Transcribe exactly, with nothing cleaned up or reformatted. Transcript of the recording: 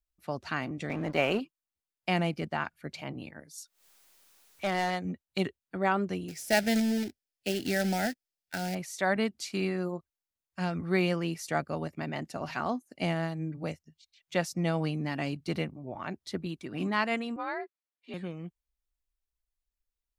full time during the day. And I did that for ten years. And it around the seven, eight year mark, I started to um, really struggle with my mental health and with just knowing that I didn't want to be doing that anymore. Mm-hmm.